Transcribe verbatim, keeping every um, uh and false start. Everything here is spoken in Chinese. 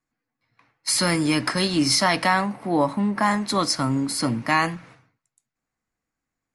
笋也可以晒干或烘干做成笋干。